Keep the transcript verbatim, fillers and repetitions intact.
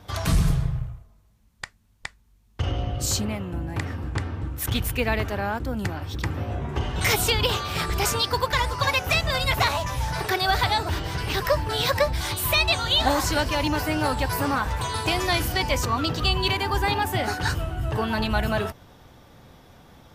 思念のナイフ突きつけられたら後には引けない。菓子売り、私にここからここまで全部売りなさい。お金は払うわ。ひゃく、にひゃく、せんでもいいわ。申し訳ありませんがお客様、店内すべて賞味期限切れでございます。こんなに丸々